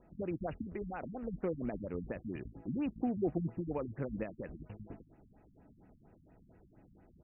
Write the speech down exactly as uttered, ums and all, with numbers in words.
Szorítás idén már nem lesz olyan megerőltető. Négy turbófunkcióval is rendelkezik.